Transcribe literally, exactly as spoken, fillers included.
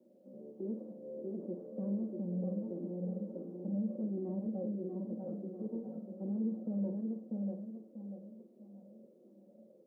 Estamos en una semana, en un seminario para el futuro, and understand, understand, understand.